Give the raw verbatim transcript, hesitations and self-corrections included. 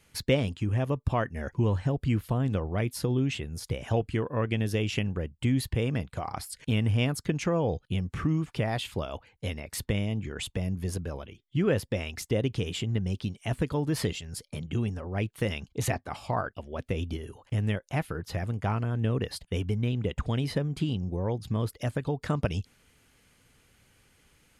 Bank, you have a partner who will help you find the right solutions to help your organization reduce payment costs, enhance control, improve cash flow, and expand your spend visibility. U S. Bank's dedication to making ethical decisions and doing the right thing is at the heart of what they do, and their efforts haven't gone unnoticed. They've been named a twenty seventeen World's Most Ethical Company